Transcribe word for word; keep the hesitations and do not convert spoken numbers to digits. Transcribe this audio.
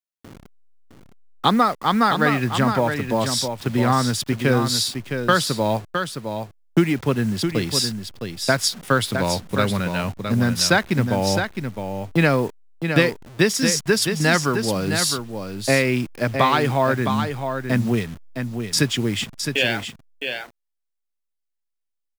I'm not. I'm not I'm ready not, to jump off the bus, off to be bus, honest, because, be honest, because first of all, first of all, who do you put in this who place? Do you put in this place? That's first of That's all what I want to know. What I and then second know. of and all, second of all, you know, you know, they, this they, is this, this never is, this was never was a a buy hard and, buy hard and, and win and win situation situation. Yeah. yeah.